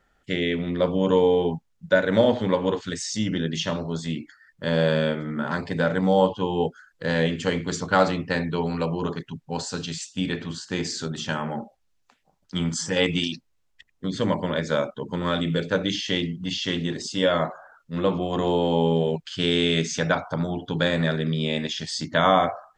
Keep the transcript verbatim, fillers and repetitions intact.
che un lavoro da remoto, un lavoro flessibile, diciamo così, ehm, anche da remoto, eh, in, cioè in questo caso intendo un lavoro che tu possa gestire tu stesso, diciamo, in sedi, insomma, con, esatto, con una libertà di, sceg- di scegliere sia un lavoro che si adatta molto bene alle mie necessità